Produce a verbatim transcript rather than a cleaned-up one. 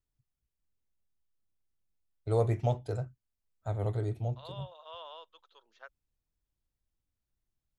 اللي هو بيتمط ده، عارف الراجل اللي بيتمط ده؟ اه اه اه دكتور مش عارف.